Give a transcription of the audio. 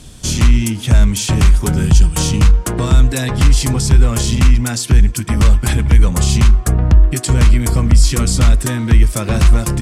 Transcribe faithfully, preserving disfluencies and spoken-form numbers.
چی کم میشه خدا جا باشیم، با هم درگیر شیم و صدا شیر مست بریم تو دیوار بره بگا ماشین. یه تو اگه میخوام بیست و چهار ساعته بگه فقط وقتی